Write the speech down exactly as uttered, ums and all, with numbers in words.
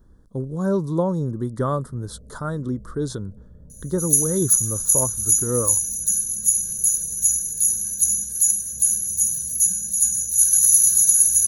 a wild longing to be gone from this kindly prison, to get away from the thought of the girl.